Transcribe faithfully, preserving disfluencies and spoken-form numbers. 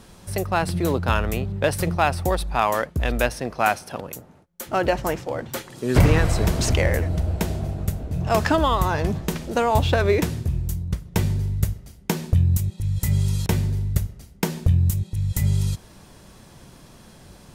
Best-in-class fuel economy, best-in-class horsepower, and best-in-class towing. Oh, definitely Ford. Here's the answer. I'm scared. Oh, come on. They're all Chevy.